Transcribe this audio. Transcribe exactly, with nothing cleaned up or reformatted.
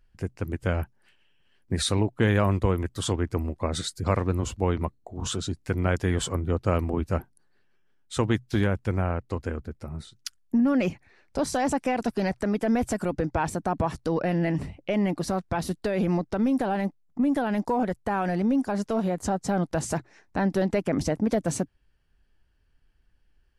että mitä niissä lukee ja on toimittu sovitun mukaisesti. Harvennusvoimakkuus ja sitten näitä, jos on jotain muita sovittuja, että nämä toteutetaan. No niin, tuossa Esa kertokin, että mitä Metsä Groupin päässä tapahtuu ennen, ennen kuin sä oot päässyt töihin, mutta minkälainen, minkälainen kohde tämä on, eli minkälaiset ohjeet sä oot saanut tässä tämän työn tekemiseen, että mitä tässä